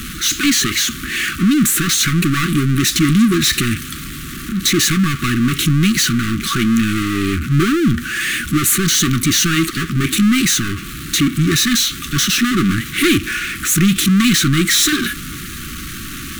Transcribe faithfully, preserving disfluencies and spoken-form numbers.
splisex. Og min første tanke var, jo, hvis de alligevel skal til at samarbejde med kineserne omkring øh, månen, hvorfor sender de så ikke op med kinesere til I S S? Og så slår det mig, hey, fordi kineserne ikke selv